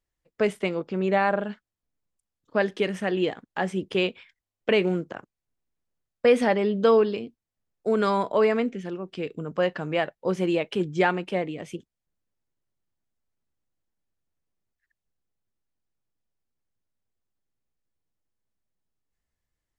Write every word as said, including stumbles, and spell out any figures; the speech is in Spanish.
pues tengo que mirar cualquier salida. Así que pregunta, pesar el doble, uno obviamente es algo que uno puede cambiar, o sería que ya me quedaría así.